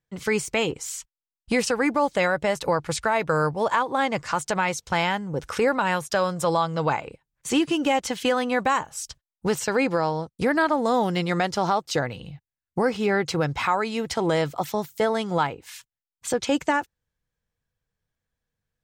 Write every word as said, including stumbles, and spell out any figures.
free space. Your Cerebral therapist or prescriber will outline a customized plan with clear milestones along the way, so you can get to feeling your best. With Cerebral, you're not alone in your mental health journey. We're here to empower you to live a fulfilling life. So take that